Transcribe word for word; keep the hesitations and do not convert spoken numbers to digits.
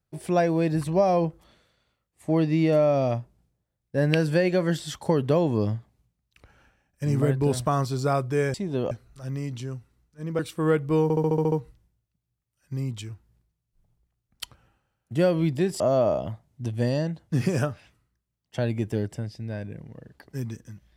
flyweight as well for the uh then there's Vega versus Cordova. Any right Red Bull there. Sponsors out there? See the I need you. Anybody for Red Bull? I need you. Yeah, we did uh the van. Yeah. Try to get their attention. That didn't work. It didn't.